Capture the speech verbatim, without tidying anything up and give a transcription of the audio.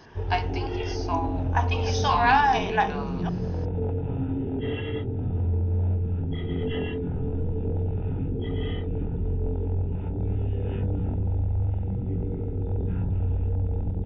I think he saw. I think he saw, right? Like. The...